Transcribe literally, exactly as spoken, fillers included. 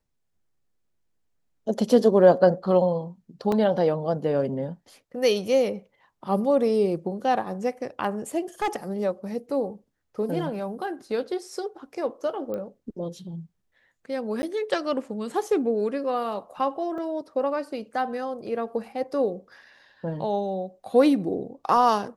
대체적으로 약간 그런 돈이랑 다 연관되어 있네요. 근데 이게 아무리 뭔가를 안, 생각, 안 생각하지 않으려고 해도 네, 돈이랑 연관 지어질 수밖에 없더라고요. 맞아요. 그냥 뭐 현실적으로 보면 사실 뭐 우리가 과거로 돌아갈 수 있다면이라고 해도 네, 어 거의 뭐 아